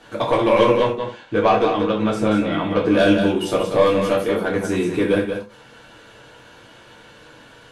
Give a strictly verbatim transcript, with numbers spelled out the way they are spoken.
اقل عرضه لبعض الامراض، مثلا امراض القلب والسرطان ومش عارف ايه وحاجات زي كده.